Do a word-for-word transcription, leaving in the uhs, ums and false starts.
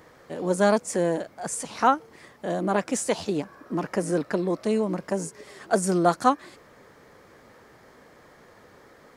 وزارة الصحة مراكز صحية، مركز الكلوطي ومركز الزلاقة.